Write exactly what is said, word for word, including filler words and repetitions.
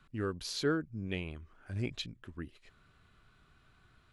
Your absurd name, an ancient Greek.